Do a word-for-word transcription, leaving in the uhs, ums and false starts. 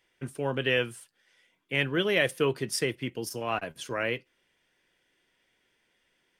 informative, and really I feel could save people's lives, right?